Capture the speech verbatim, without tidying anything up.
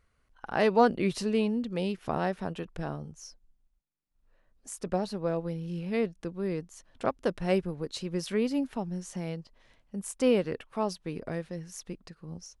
I want you to lend me five hundred pounds. Mister Butterwell, when he heard the words, dropped the paper which he was reading from his hand and stared at Crosby over his spectacles.